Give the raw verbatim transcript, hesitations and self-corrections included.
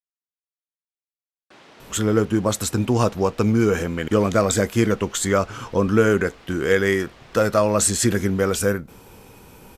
Sille löytyy vasta sitten tuhat vuotta myöhemmin, jolloin tällaisia kirjoituksia on löydetty. Eli taitaa olla siis siinäkin mielessä eri...